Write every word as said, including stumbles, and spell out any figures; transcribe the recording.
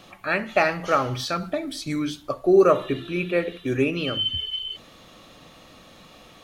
Anti-tank rounds sometimes use a core of depleted uranium.